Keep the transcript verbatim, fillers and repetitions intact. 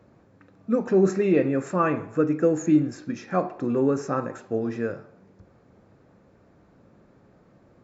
Look closely and you'll find vertical fins which help to lower sun exposure.